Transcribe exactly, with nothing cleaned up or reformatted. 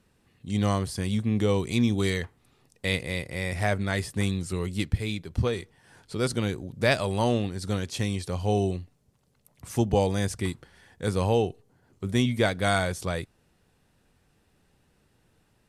You know what I'm saying? You can go anywhere and, and, and have nice things or get paid to play. So that's gonna that alone is gonna change the whole football landscape as a whole. But then you got guys like